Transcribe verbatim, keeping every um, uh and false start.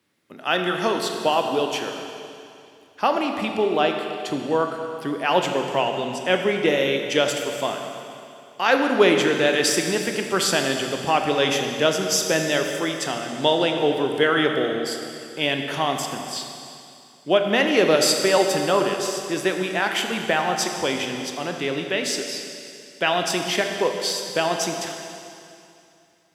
I'm your host, Bob Wiltshire. How many people like to work through algebra problems every day just for fun? I would wager that a significant percentage of the population doesn't spend their free time mulling over variables and constants. What many of us fail to notice is that we actually balance equations on a daily basis. Balancing checkbooks, balancing time.